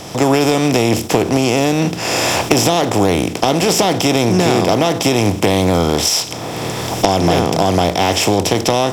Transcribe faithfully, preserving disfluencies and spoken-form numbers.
The rhythm they've put me in is not great. I'm just not getting no. good. I'm not getting bangers on my no. on my actual TikTok.